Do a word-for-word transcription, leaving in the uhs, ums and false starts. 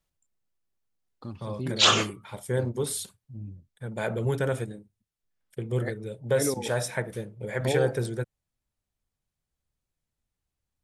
كان اه كان خطير. رهيب حرفيا، بص. مم. ب- بموت انا في ال- في البرجر ده، بس مش حلو. عايز حاجه تاني، ما بحبش انا هو التزويدات.